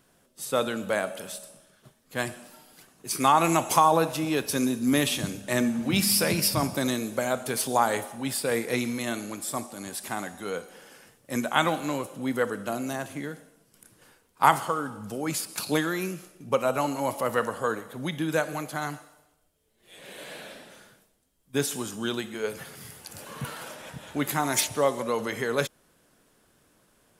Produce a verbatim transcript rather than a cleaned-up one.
Southern Baptist. Okay? It's not an apology, it's an admission. And we say something in Baptist life, we say amen when something is kind of good. And I don't know if we've ever done that here. I've heard voice clearing, but I don't know if I've ever heard it. Could we do that one time? Yeah. This was really good. We kind of struggled over here. Let's